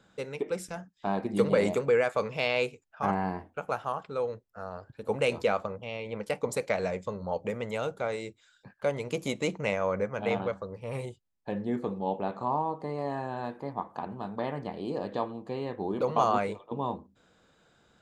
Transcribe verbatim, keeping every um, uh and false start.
trên Netflix á. À, chuẩn bị nhẹ. chuẩn bị ra phần hai hot, à. rất là hot luôn. À, thì cũng đang chờ phần hai, nhưng mà chắc cũng sẽ cài lại phần một để mà nhớ coi có những cái chi tiết nào để mà đem à. qua phần hai. Hình như phần một là có cái cái hoạt cảnh mà con bé nó nhảy ở trong cái buổi đúng rồi đúng không?